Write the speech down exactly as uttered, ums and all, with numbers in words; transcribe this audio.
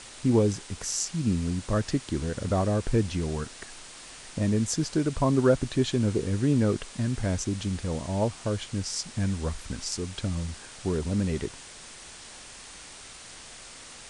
He was exceedingly particular about arpeggio work, and insisted upon the repetition of every note and passage until all harshness and roughness of tone were eliminated.